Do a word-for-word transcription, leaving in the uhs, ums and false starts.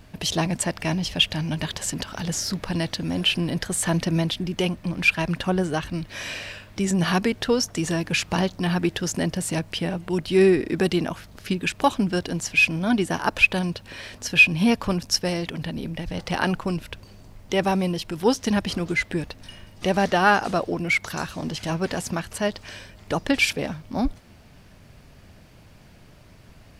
Habe ich lange Zeit gar nicht verstanden und dachte, das sind doch alles super nette Menschen, interessante Menschen, die denken und schreiben tolle Sachen. Diesen Habitus, dieser gespaltene Habitus, nennt das ja Pierre Bourdieu, über den auch viel gesprochen wird inzwischen, ne? Dieser Abstand zwischen Herkunftswelt und dann eben der Welt der Ankunft, der war mir nicht bewusst, den habe ich nur gespürt. Der war da, aber ohne Sprache und ich glaube, das macht es halt doppelt schwer, ne?